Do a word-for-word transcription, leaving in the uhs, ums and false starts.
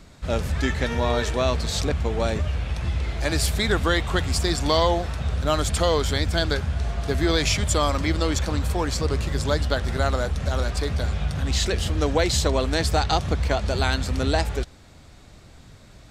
of Duquesnoy as well to slip away. And his feet are very quick. He stays low and on his toes. So anytime that De Viollet shoots on him, even though he's coming forward, he's still able to kick his legs back to get out of that out of that takedown. And he slips from the waist so well. And there's that uppercut that lands on the left.